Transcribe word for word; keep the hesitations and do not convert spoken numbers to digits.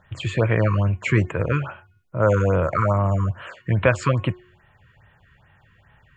tu serais un trader, euh, un- une personne qui